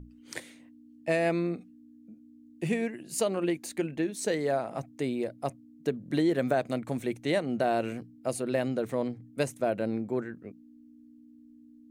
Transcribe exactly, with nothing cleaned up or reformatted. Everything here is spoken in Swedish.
Um, hur sannolikt skulle du säga att det, att det blir en väpnad konflikt igen där alltså länder från västvärlden går